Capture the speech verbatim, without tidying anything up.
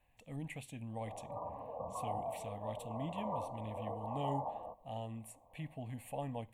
are interested in writing. So obviously I write on Medium, as many of you will know, and people who find my